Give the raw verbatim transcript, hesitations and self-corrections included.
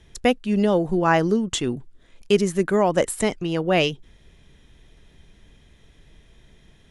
Expect you know who I allude to. It is the girl that sent me away.